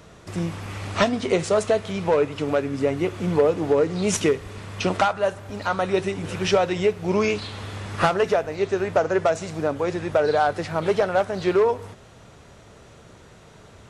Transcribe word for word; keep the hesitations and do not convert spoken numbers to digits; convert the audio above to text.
همین که احساس کرد که این واحدی که اومده میجنگه این واحد اون واحدی نیست، که چون قبل از این عملیات این تیپ شهدا یک گروهی حمله کردن، یه تعدادی برادر بسیج بودن با یه تعدادی برادر ارتش حمله کردن، رفتن جلو